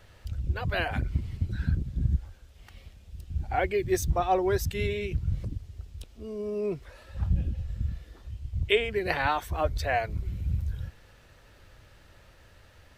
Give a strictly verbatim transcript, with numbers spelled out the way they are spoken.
Not bad. I get this bottle of whiskey mm, eight and a half out of ten.